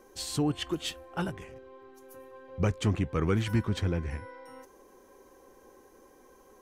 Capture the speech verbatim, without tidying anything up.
सोच कुछ अलग है, बच्चों की परवरिश भी कुछ अलग है।